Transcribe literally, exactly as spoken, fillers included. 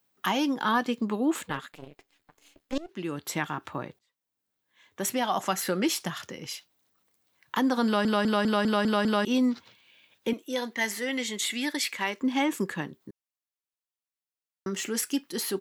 eigenartigen Beruf nachgeht. Bibliotherapeut. Das wäre auch was für mich, dachte ich. Anderen Leuten, Leuten, Leuten, Leuten, Leuten, Leuten, Leuten, ihnen in ihren persönlichen Schwierigkeiten helfen könnten. Am Schluss gibt es so